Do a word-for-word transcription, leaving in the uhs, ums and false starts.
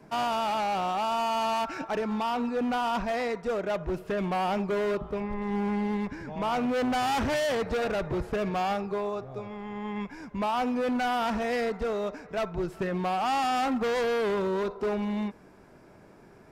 अरे मांगना है जो रब से मांगो तुम, मांगना है जो रब से मांगो तुम, मांगना है जो रब से मांगो तुम।